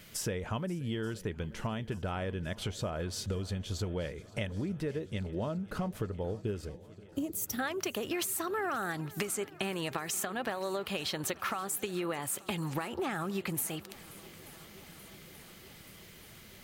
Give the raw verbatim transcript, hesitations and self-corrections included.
say how many years they've been trying to diet and exercise those inches away. And we did it in one comfortable visit. It's time to get your summer on. Visit any of our Sono Bello locations across the U S, and right now you can save